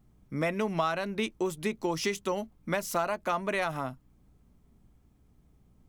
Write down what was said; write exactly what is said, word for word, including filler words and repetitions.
ਮੈਨੂੰ ਮਾਰਨ ਦੀ ਉਸ ਦੀ ਕੋਸ਼ਿਸ਼ ਤੋਂ ਮੈਂ ਸਾਰਾ ਕੰਬ ਰਿਹਾ ਹਾਂ।